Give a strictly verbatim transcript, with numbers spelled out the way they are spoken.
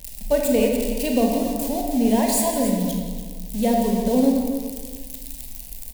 पटलेत हे बघून खूप निराश झालोय मी. या गुंतवणूक